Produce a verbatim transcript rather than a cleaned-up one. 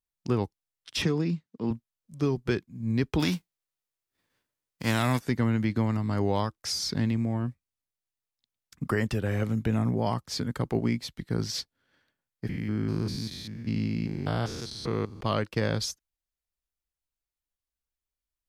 little chilly, a little bit nipply. And I don't think I'm going to be going on my walks anymore. Granted, I haven't been on walks in a couple of weeks because if you listen to the podcast,